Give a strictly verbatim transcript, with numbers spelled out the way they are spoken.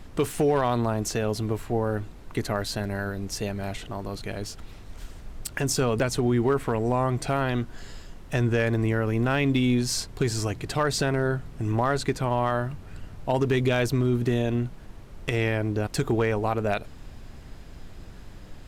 before online sales and before Guitar Center and Sam Ash and all those guys. And so that's what we were for a long time. And then in the early nineties, places like Guitar Center and Mars Guitar, all the big guys moved in and uh, took away a lot of that